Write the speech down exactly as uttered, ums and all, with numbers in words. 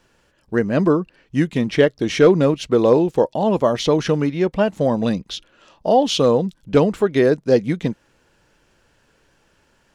Remember, you can check the show notes below for all of our social media platform links. Also, don't forget that you can